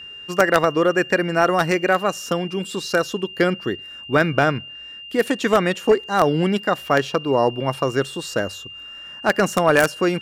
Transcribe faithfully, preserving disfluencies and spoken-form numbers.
Os da gravadora determinaram a regravação de um sucesso do country, Wham Bam, que efetivamente foi a única faixa do álbum a fazer sucesso. A canção, aliás, foi